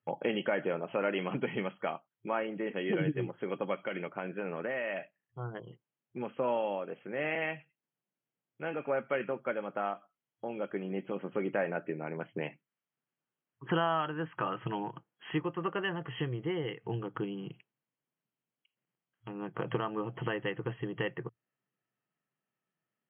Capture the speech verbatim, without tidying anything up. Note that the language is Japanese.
絵に描いたようなサラリーマンといいますか、満員電車揺られても仕事ばっかりの感じなので、はい。もうそうですね。なんかこうやっぱりどっかでまた音楽に熱を注ぎたいなっていうのはありますね。それはあれですか、その仕事とかではなく趣味で音楽に、なんかドラムを叩いたりとかしてみたいってこと？